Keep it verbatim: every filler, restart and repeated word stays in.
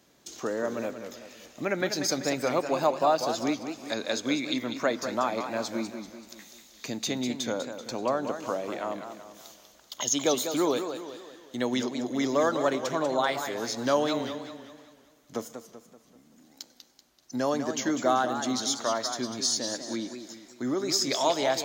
prayer. I'm going to I'm going to mention some things that I hope will help us as we as we even pray tonight, and as we continue to to learn to pray. Um, as he goes through it, you know, we we learn what eternal life is, knowing the knowing the true God and Jesus Christ, whom He sent. We we really see all the aspects